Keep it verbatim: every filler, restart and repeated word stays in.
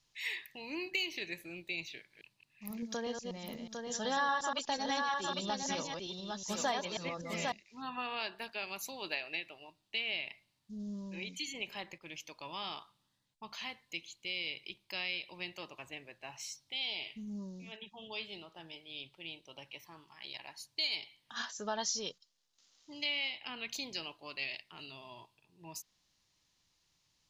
もう運転手です、運転手。本当ですね。それは遊び足りないって言いますよ。ごさいですもんね。まあまあまあ、だからまあそうだよねと思って、いちじに帰ってくる日とかは、まあ、帰ってきて一回お弁当とか全部出して、今日本語維持のためにプリントだけさんまいやらして、あ、素晴らしい。で、あの近所の子であのもう